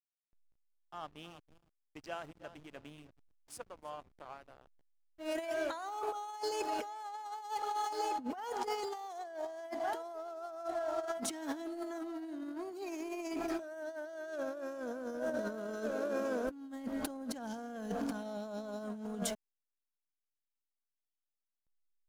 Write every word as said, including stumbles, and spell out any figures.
आमीन बिजाहि नबी नबी सल्लल्लाहु तआला। तेरे अमाल का बदला तो जहन्नम ही था, मैं तो जाता मुझे